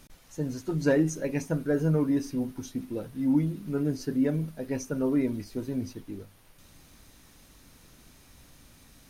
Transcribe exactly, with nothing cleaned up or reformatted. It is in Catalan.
Sense tots ells, aquesta empresa no hauria sigut possible i hui no llançaríem aquesta nova i ambiciosa iniciativa.